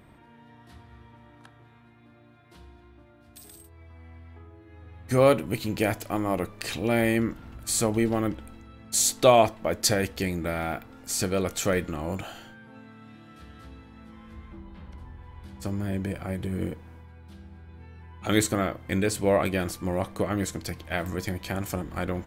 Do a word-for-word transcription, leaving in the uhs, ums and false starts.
Good, we can get another claim. So we want to start by taking the Sevilla trade node. So maybe I do... I'm just gonna, in this war against Morocco, I'm just gonna take everything I can from them. I don't